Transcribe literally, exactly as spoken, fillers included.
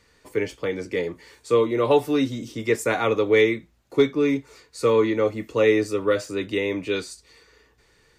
finish playing this game. So, you know, hopefully he, he gets that out of the way quickly. So, you know, he plays the rest of the game just